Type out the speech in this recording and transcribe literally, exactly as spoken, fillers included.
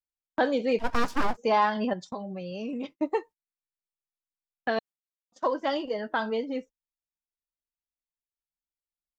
可能你自己爸爸超香，你很聪明，抽象一点的方面去